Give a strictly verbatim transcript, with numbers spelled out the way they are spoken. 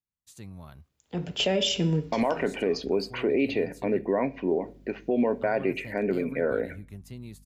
A marketplace was created on the ground floor, the former baggage handling area.